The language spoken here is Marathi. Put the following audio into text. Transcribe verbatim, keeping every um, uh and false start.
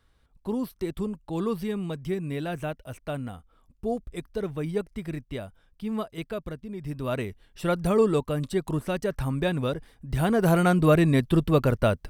क्रूस तेथून कोलोझियममध्ये नेला जात असताना, पोप एकतर वैयक्तिकरित्या किंवा एका प्रतिनिधीद्वारे श्रद्धाळू लोकांचे क्रूसाच्या थांब्यांवर ध्यानधारणांद्वारे नेतृत्व करतात.